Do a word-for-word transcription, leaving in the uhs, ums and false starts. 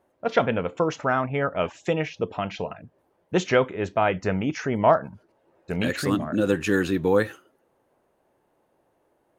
Let's jump into the first round here of Finish the Punchline. This joke is by Dimitri Martin. Dimitri Excellent. Martin. Another Jersey boy.